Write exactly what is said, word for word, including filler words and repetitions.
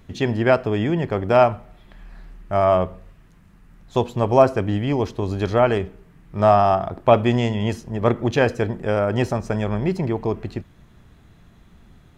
чем девятого июня, когда, собственно, власть объявила, что задержали на, по обвинению в участии в несанкционированном митинге около пяти.